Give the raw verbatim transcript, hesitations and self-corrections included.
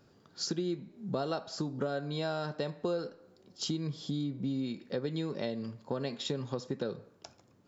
Sri Balasubramaniar Temple Chin Bee Avenue and Connexion Hospital